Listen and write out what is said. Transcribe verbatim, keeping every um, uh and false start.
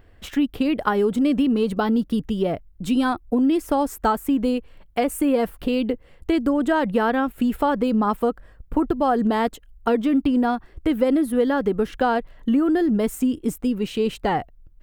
श्री खेढ आयोजनें दी मेजबानी कीती ऐ जि'यां उन्नी सौ सतासी दे ऐस्स.ए.ऐफ्फ. खेढ ते दो ज्हार ञारां फीफा दे माफक फुटबाल मैच अर्जेंटीना ते वेनेजुएला दे बश्कार लियोनेल मेस्सी इसदी विशेशता ऐ।